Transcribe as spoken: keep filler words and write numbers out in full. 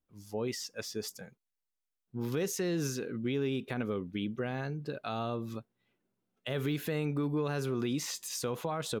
voice assistant. This is really kind of a rebrand of everything Google has released so far. So